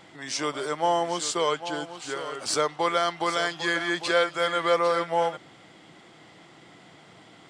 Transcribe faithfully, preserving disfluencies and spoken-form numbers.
میشد امامو ساکت کرد. اصلا بلند بلند گریه کردن برای امام